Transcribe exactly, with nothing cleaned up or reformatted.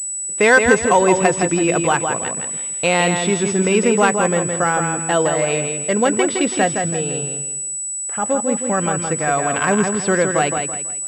therapist always has to be a black woman. And she's this amazing black woman from L A. And one thing she said to me probably four months ago when I was sort of like